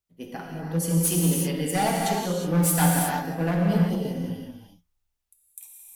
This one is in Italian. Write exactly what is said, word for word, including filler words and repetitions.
Età molto sensibile per l'esercito, non stata particolarmente per me.